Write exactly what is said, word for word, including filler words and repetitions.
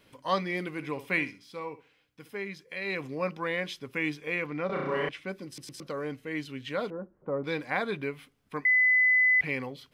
on the individual phases. So the phase A of one branch, the phase A of another branch, fifth and sixth are in phase with each other, are then additive from panels